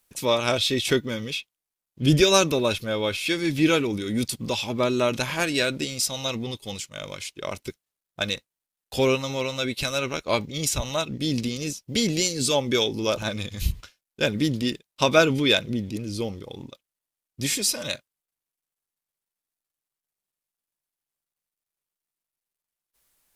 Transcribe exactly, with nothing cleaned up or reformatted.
var, her şey çökmemiş. Videolar dolaşmaya başlıyor ve viral oluyor. YouTube'da, haberlerde, her yerde insanlar bunu konuşmaya başlıyor artık. Hani korona morona bir kenara bırak abi, insanlar bildiğiniz bildiğin zombi oldular hani. Yani bildiği haber bu, yani bildiğiniz zombi oldular. Düşünsene.